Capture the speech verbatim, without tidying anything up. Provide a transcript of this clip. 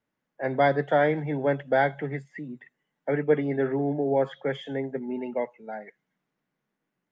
And by the time he went back to his seat, everybody in the room was questioning the meaning of life.